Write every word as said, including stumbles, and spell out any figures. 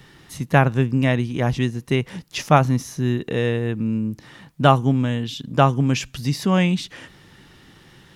se tarda dinheiro e às vezes até desfazem-se um, de, algumas, de algumas posições.